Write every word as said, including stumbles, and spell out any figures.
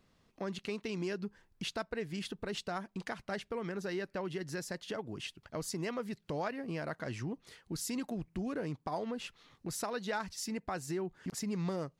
onde Quem Tem Medo está previsto para estar em cartaz pelo menos aí até o dia dezessete de agosto. É o Cinema Vitória, em Aracaju, o Cine Cultura, em Palmas, o Sala de Arte Cine Paseu e o Cineman,